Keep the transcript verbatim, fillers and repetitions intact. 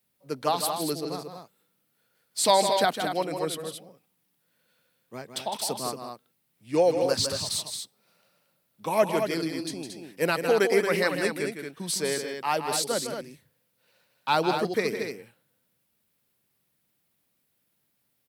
the gospel is about. Psalm chapter one and verse one, right, talks about your blessed hustle. Guard your daily routine. And I quoted Abraham Lincoln, who said, I will study, I will prepare,